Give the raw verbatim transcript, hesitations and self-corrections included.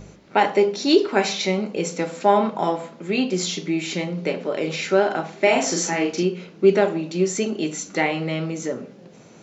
But the key question is the form of redistribution that will ensure a fair society without reducing its dynamism.